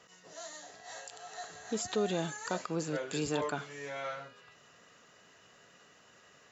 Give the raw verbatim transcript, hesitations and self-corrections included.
история как вызвать призрака